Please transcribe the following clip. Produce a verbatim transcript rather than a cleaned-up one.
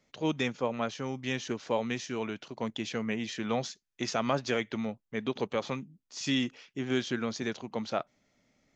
trop d'informations ou bien se former sur le truc en question, mais il se lance et ça marche directement. Mais d'autres personnes, si ils veulent se lancer des trucs comme ça,